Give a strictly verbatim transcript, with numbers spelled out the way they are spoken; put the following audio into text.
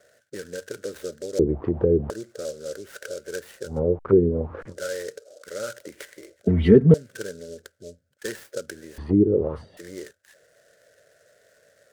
jer ne treba zaboraviti da je brutalna ruska agresija na Ukrajinu, da je praktički u jednom trenutku destabilizirala svijet.